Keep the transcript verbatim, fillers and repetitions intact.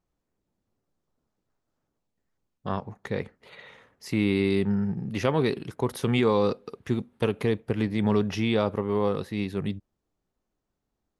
Ah, ok. Sì, mh, diciamo che il corso mio, più perché per l'etimologia, proprio sì, sono i